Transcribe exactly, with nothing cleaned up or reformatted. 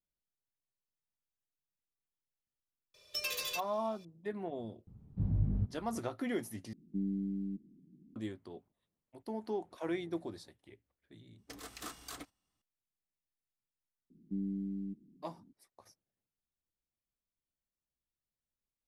ああ、でも、じゃあまず学業についてで言うと、もともと軽いどこでしたっけ？軽い。あ、そっか。